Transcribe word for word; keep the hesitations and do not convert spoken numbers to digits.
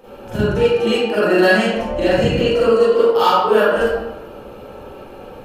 तर ते क्लिक कर देना है, जैसे क्लिक करोगे तो आपको यहाँ पर